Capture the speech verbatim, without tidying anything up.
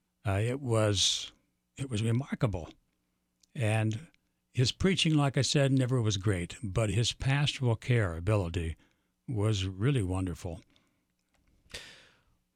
Uh, it was it was remarkable. And his preaching, like I said, never was great, but his pastoral care ability was really wonderful.